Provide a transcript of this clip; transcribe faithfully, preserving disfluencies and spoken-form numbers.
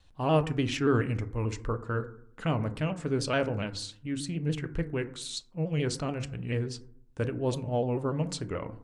Ah, to be sure, interposed Perker. Come, account for this idleness. You see, Mister Pickwick's only astonishment is that it wasn't all over months ago.